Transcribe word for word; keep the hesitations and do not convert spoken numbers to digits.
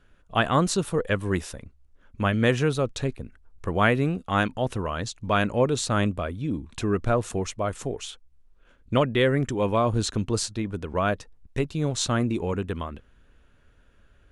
I answer for everything. My measures are taken, providing I am authorized by an order signed by you to repel force by force. Not daring to avow his complicity with the riot, Pétion signed the order demanded.